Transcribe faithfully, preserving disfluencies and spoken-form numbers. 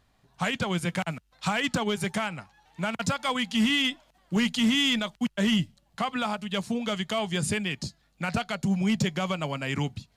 Haitawezekana, haitawezekana. Na nataka wiki hii, wiki hii inakuja hii, kabla hatujafunga vikao vya Senate, nataka tumuite governor wa Nairobi.